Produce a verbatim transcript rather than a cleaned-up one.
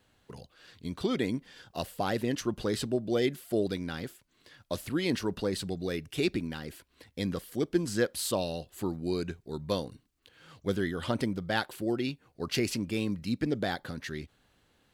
including a five inch replaceable blade folding knife, a three inch replaceable blade caping knife, and the flip and zip saw for wood or bone. Whether you're hunting the back forty or chasing game deep in the backcountry,